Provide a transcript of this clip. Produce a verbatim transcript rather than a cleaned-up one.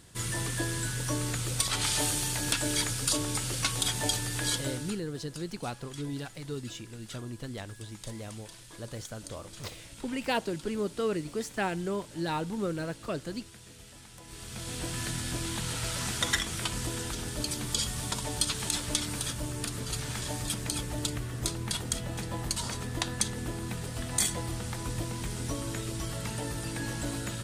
millenovecentoventiquattro duemiladodici, lo diciamo in italiano così tagliamo la testa al toro. Pubblicato il primo ottobre di quest'anno, l'album è una raccolta di